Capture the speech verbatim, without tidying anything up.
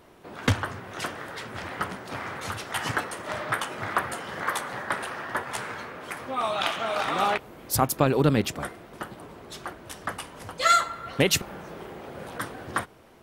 Satzball oder Matchball? Ja! Matchball.